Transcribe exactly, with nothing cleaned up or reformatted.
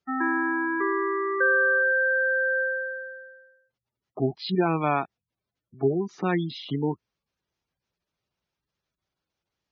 こちらは防災しもき。